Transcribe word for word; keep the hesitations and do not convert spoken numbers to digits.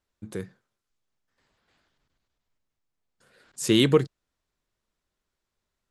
Sí, porque